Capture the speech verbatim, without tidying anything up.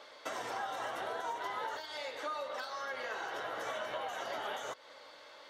Hey, Coach, how are you?